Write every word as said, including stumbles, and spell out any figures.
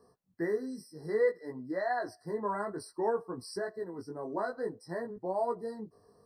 Base hit, and Yaz came around to score from second. It was an eleven ten ball game.